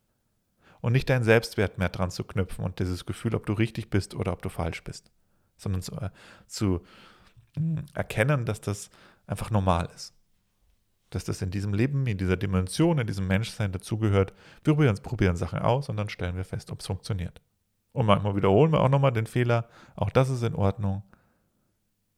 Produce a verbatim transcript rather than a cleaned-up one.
Und nicht deinen Selbstwert mehr dran zu knüpfen und dieses Gefühl, ob du richtig bist oder ob du falsch bist, sondern zu, äh, zu äh, erkennen, dass das einfach normal ist. Dass das in diesem Leben, in dieser Dimension, in diesem Menschsein dazugehört. Wir probieren, probieren Sachen aus und dann stellen wir fest, ob es funktioniert. Und manchmal wiederholen wir auch nochmal den Fehler. Auch das ist in Ordnung.